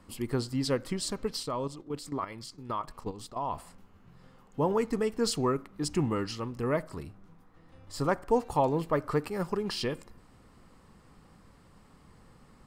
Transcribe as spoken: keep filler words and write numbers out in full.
because these are two separate cells with lines not closed off. One way to make this work is to merge them directly. Select both columns by clicking and holding Shift,